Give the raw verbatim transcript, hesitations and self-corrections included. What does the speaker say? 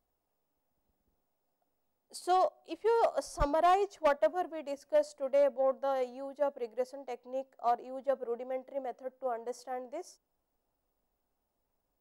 So, if you summarize whatever we discussed today about the use of regression technique or use of rudimentary method to understand this,